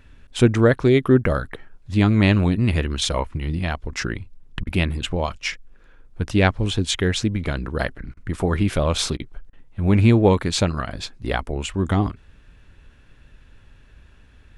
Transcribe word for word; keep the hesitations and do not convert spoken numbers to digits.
So directly it grew dark, the young man went and hid himself near the apple tree to begin his watch. But the apples had scarcely begun to ripen before he fell asleep, and when he awoke at sunrise, the apples were gone.